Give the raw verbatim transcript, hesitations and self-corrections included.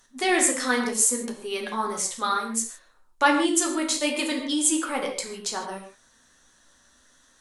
There is a kind of sympathy in honest minds, by means of which they give an easy credit to each other.